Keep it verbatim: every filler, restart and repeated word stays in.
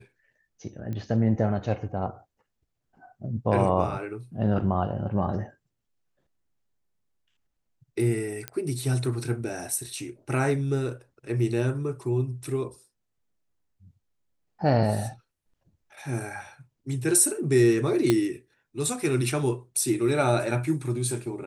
Sì, eh, giustamente a una certa età è un È normale, po' no? è normale, è normale. E quindi chi altro potrebbe esserci? Prime Eminem contro... Eh, Eh, mi interesserebbe, magari... Lo so che non diciamo... Sì, non era, era più un producer che un